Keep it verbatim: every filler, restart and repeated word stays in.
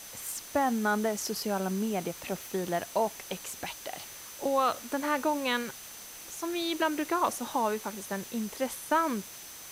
spännande sociala medieprofiler och experter. Och den här gången, som vi ibland brukar ha, så har vi faktiskt en intressant